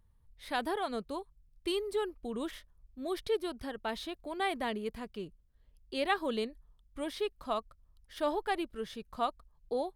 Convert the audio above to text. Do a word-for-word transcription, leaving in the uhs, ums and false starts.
সাধারণত তিনজন পুরুষ মুষ্ঠিযোদ্ধার পাশে কোণায় দাঁড়িয়ে থাকে, এরা হলেন প্রশিক্ষক, সহকারী প্রশিক্ষক ও